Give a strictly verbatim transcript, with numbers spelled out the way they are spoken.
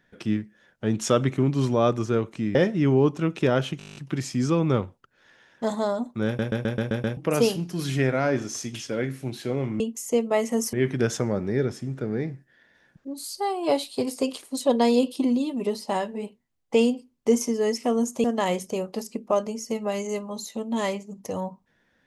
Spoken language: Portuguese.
Que a gente sabe que um dos lados é o que é e o outro é o que acha que precisa ou não, Aham. né? Para Sim. assuntos gerais, assim, será que funciona Tem que ser mais racional. meio que dessa maneira, assim, também? Não sei, acho que eles têm que funcionar em equilíbrio, sabe? Tem decisões que elas têm racionais, tem outras que podem ser mais emocionais, então.